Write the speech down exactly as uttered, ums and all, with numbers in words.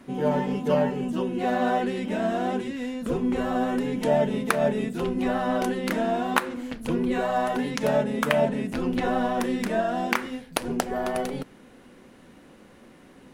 Gari gari zum gari gari zum gari gari gari zum gari gari zum gari gari gari zum gari gari zum gari